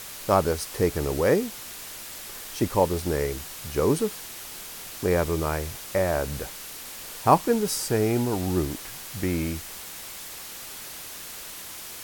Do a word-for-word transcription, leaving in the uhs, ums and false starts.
thou hast taken away. She called his name Joseph. May Adonai add. How can the same root be